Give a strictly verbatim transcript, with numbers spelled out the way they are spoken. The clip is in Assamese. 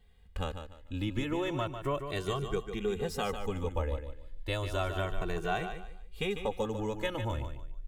লিবেৰ'ই মাত্ৰ এজন ব্যক্তিলৈহে চাৰ্ভ কৰিব পাৰে। তেওঁ যাৰ যাৰ ফালে যায় সেই সকলোবোৰকে নহয়।